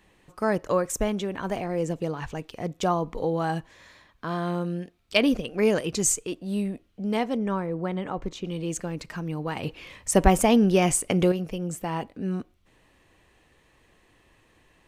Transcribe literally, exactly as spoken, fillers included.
growth or expand you in other areas of your life, like a job or um, anything really. Just it, you never know when an opportunity is going to come your way. So by saying yes and doing things that m-